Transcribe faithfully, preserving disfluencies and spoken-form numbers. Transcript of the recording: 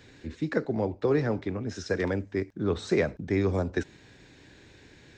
identifica como autores, aunque no necesariamente lo sean, de los antecedentes